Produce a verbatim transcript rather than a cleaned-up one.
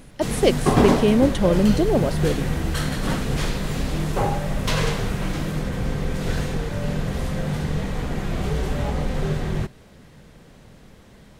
At six, they came and told him dinner was ready.